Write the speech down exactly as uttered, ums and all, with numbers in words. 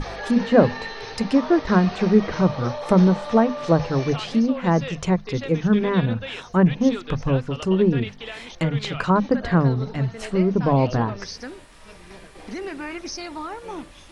He joked to give her time to recover from the slight flutter which he had detected in her manner on his proposal to leave, and she caught the tone and threw the ball back. Değil mi? Böyle bir şey var mı?